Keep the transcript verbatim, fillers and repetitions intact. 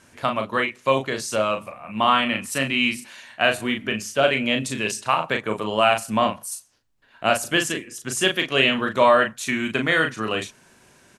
become a great focus of mine and Cindy's as we've been studying into this topic over the last months, uh, specific, specifically in regard to the marriage relationship.